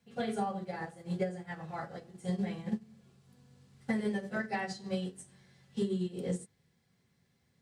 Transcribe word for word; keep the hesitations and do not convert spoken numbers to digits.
He plays all the guys, and he doesn't have a heart like the Tin Man. And then the third guy she meets, he is